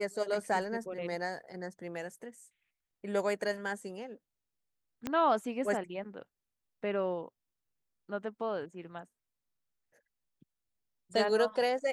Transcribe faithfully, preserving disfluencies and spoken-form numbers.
que solo sale en existe las por él. primeras, en las primeras tres. Y luego hay tres más sin él. No, sigue Pues saliendo, pero no te puedo decir más. Ya seguro no. crees